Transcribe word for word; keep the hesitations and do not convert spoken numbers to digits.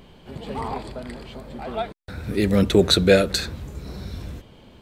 Everyone talks about